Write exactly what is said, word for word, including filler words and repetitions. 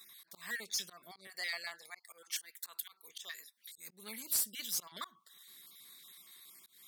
her açıdan onları değerlendirmek, ölçmek, tatmak, bunların hepsi bir zaman.